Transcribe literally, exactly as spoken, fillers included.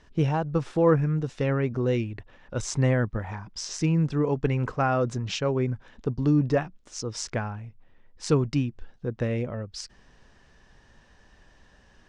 He had before him the fairy glade, a snare perhaps, seen through opening clouds and showing the blue depths of sky, so deep that they are obscure.